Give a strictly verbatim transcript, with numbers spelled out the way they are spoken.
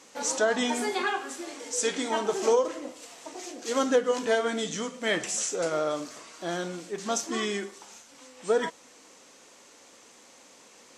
studying, sitting on the floor. Even they don't have any jute mates, uh, and it must be very